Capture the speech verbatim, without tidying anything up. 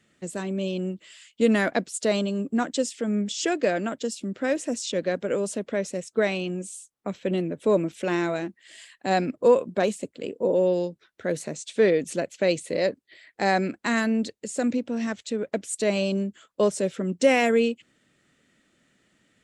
I mean, you know, abstaining not just from sugar, not just from processed sugar, but also processed grains, often in the form of flour, um, or basically all processed foods, let's face it. Um, and some people have to abstain also from dairy.